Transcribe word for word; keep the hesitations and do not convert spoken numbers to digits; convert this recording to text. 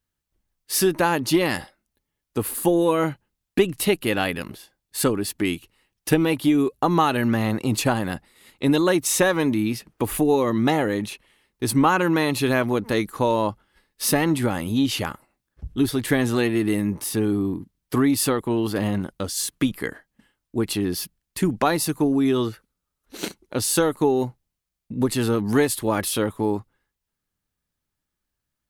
四大件, the four big-ticket items, so to speak, to make you a modern man in China. In the late seventies, before marriage, this modern man should have what they call 三转一响, loosely translated into three circles and a speaker, which is two bicycle wheels, a circle, which is a wristwatch circle,